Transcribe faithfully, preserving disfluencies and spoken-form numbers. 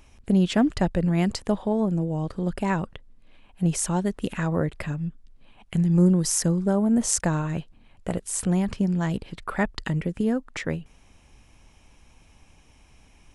Then he jumped up and ran to the hole in the wall to look out, and he saw that the hour had come, and the moon was so low in the sky that its slanting light had crept under the oak tree.